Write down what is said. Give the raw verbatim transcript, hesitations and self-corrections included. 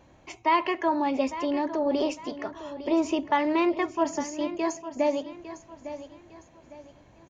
Destaca como el destino turístico, principalmente por sus sitios dedicados.